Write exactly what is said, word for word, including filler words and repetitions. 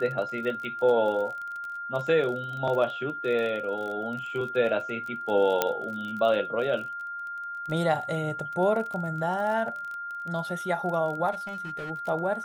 así del tipo, no sé, un MOBA shooter o un shooter así tipo un Battle Royale. Mira, eh, te puedo recomendar, no sé si has jugado Warzone, si te gusta Warzone.